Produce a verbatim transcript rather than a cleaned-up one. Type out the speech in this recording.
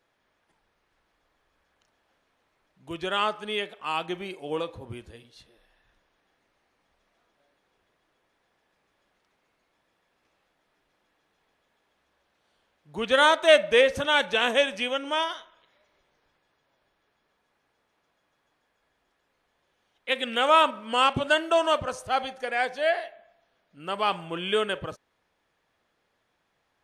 ગુજરાતની એક આગવી ઓળખ ઊભી થઈ છે. ગુજરાતે દેશના જાહેર જીવનમાં એક નવા માપદંડોને પ્રસ્થાપિત કર્યા છે, નવા મૂલ્યોને